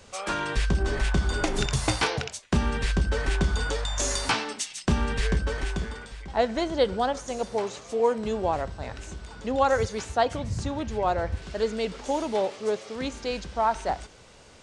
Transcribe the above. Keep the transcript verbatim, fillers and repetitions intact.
I visited one of Singapore's four NEWater plants. NEWater is recycled sewage water that is made potable through a three-stage process.